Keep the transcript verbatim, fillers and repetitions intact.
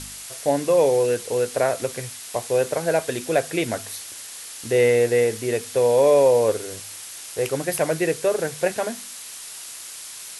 fondo o, de- o detrás, lo que pasó detrás de la película Clímax, de, del director, eh, ¿cómo es que se llama el director? Refréscame.